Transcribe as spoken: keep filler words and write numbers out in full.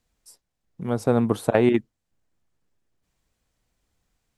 مثلا بورسعيد.